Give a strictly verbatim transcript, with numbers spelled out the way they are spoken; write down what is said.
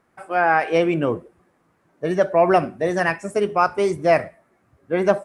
uh, A V node. There is a problem. There is an accessory pathway is there. There is a